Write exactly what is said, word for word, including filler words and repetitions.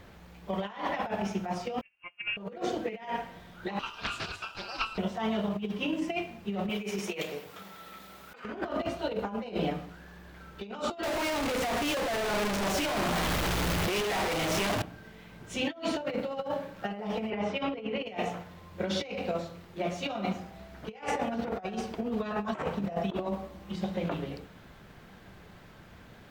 Con la alta participación, logró superar las en los años dos mil quince y dos mil diecisiete. En un contexto de pandemia, que no solo fue un desafío para la organización de esta prevención, sino y sobre todo para la generación de ideas, proyectos y acciones que hacen a nuestro país un lugar más equitativo y sostenible.